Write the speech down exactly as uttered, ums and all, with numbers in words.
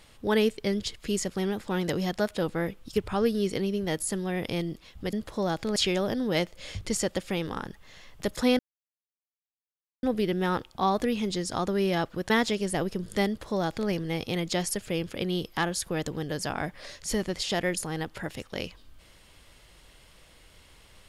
one eighth inch piece of laminate flooring that we had left over. You could probably use anything that's similar in and pull out the material and width to set the frame on. The plan will be to mount all three hinges all the way up. With magic is that we can then pull out the laminate and adjust the frame for any out of square the windows are so that the shutters line up perfectly.